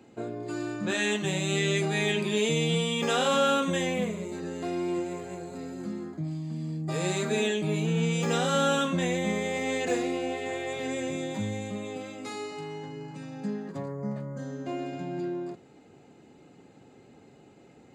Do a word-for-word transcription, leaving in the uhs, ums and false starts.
Ben ik wil grina med dig. Jeg vil grina med dig.